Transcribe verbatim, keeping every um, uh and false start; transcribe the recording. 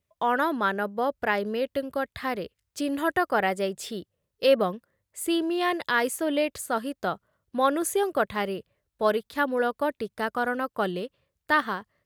ଅଣମାନବ ପ୍ରାଇମେଟ୍‌ଙ୍କଠାରେ ଚିହ୍ନଟ କରାଯାଇଛି ଏବଂ ସିମିଆନ୍ ଆଇସୋଲେଟ୍ ସହିତ ମନୁଷ୍ୟଙ୍କଠାରେ ପରୀକ୍ଷାମୂଳକ ଟୀକାକରଣ କଲେ ତାହା